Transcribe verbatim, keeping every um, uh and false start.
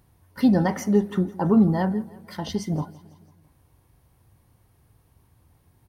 Pris d'un accès de toux abominable, crachait ses dents.